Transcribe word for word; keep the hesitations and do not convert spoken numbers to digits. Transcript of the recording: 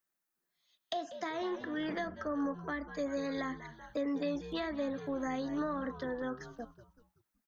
Está incluido como parte de la tendencia del judaísmo ortodoxo.